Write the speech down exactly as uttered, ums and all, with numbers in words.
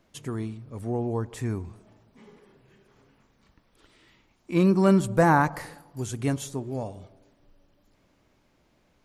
history of World War Two. England's back was against the wall.